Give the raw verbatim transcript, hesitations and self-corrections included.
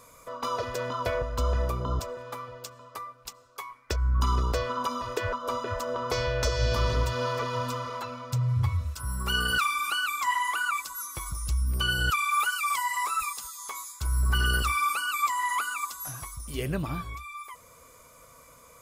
என்னம்மா?